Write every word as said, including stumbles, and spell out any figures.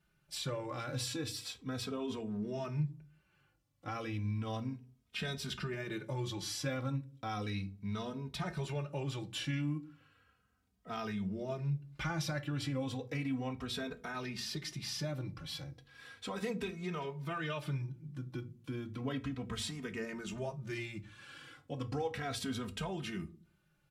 So uh, assists, Mesut Ozil one, Ali none. Chances created, Ozil seven, Ali none. Tackles won, Ozil two, Ali one. Pass accuracy, Ozil eighty-one percent, Ali sixty-seven percent. So I think that, you know, very often the, the, the, the way people perceive a game is what the, what the broadcasters have told you